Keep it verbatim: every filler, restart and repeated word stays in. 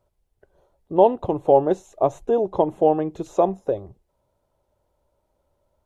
Nonconformists are still conforming to something.